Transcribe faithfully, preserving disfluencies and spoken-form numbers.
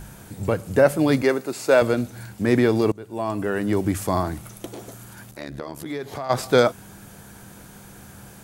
But definitely give it to seven, maybe a little bit longer, and you'll be fine. And don't forget pasta.